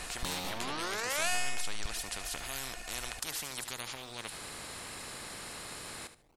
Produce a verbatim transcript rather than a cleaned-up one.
commuting your podcast at home, so you listen to this at home, and I'm guessing you've got a whole lot of